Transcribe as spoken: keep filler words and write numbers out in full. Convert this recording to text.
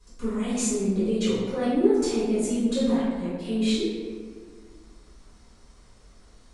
Brace an individual plane will take us into that location.